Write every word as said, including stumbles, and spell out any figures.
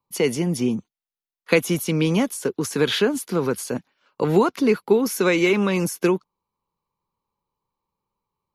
один день. Хотите меняться, усовершенствоваться? Вот легко усвояемый инструктор.